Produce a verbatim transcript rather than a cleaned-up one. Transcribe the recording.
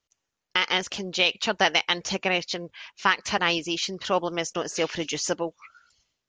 it is conjectured that the integration factorization problem is not self-reducible.